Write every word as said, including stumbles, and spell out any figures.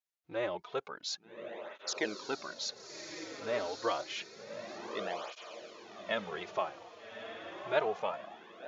nail clippers, skin clippers, nail brush, image, emery file, metal file,